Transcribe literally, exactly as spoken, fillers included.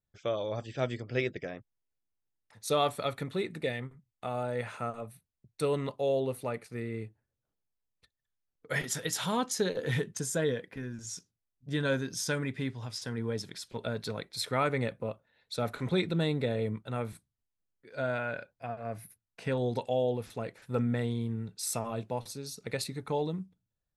far, or have you have you completed the game? So I've I've completed the game. I have done all of like the it's it's hard to to say it because you know that so many people have so many ways of expl uh, to, like describing it. But so I've completed the main game and I've uh I've killed all of like the main side bosses, I guess you could call them.